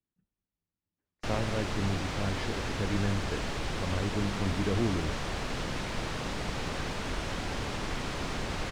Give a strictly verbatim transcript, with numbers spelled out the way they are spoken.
Zahlreiche musikalische Experimente, Vermeidung von Wiederholungen.